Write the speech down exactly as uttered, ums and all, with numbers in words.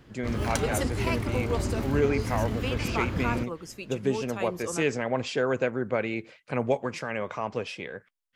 doing the podcast is going to be really powerful for shaping the vision of what this is. And I want to share with everybody kind of what we're trying to accomplish here.